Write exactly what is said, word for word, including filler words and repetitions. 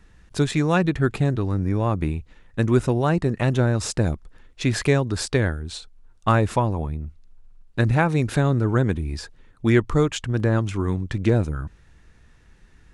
So she lighted her candle in the lobby, and with a light and agile step, she scaled the stairs, I following. And having found the remedies, we approached Madame's room together.